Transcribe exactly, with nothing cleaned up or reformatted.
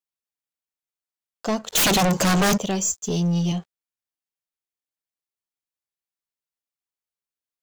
Как черенковать растения.